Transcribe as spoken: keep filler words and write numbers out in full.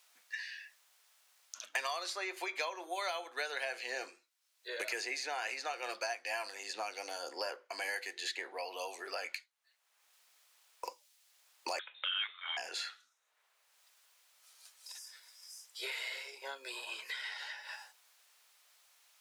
And honestly, if we go to war, I would rather have him. Yeah. Because he's not he's not going to back down, and he's not going to let America just get rolled over like like as. Yeah, I mean,